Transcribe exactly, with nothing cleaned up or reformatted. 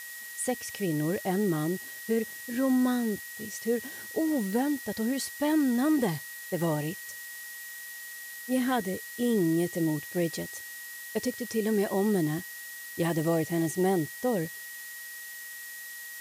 Sex kvinnor, en man. Hur romantiskt, hur oväntat och hur spännande det varit. Jag hade inget emot Bridget. Jag tyckte till och med om henne. Jag hade varit hennes mentor.